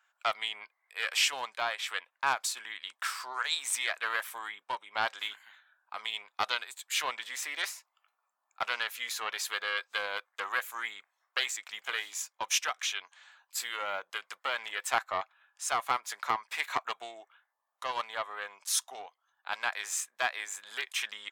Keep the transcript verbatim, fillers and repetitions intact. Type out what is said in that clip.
I mean, Sean Dyche went absolutely crazy at the referee, Bobby Madley. I mean, I don't know, Sean, did you see this? I don't know if you saw this, where the, the, the referee basically plays obstruction to uh, the, the Burnley attacker. Southampton come, pick up the ball, go on the other end, score. And that is that is literally